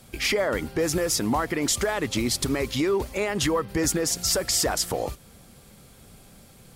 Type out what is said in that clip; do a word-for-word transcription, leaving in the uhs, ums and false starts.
sharing business and marketing strategies to make you and your business successful.